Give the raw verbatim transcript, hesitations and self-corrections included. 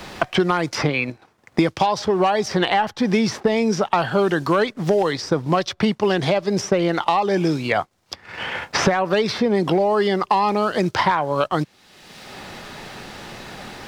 Chapter nineteen. The apostle writes, and after these things I heard a great voice of much people in heaven saying, Alleluia. Salvation and glory and honor and power unto